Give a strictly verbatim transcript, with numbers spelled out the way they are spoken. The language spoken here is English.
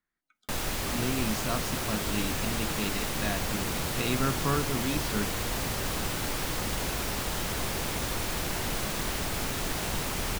Lee subsequently indicated that he would favor further research